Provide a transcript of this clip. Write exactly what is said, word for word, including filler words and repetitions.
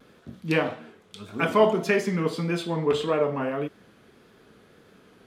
Yeah, really I thought the tasting notes in this one was right up my alley.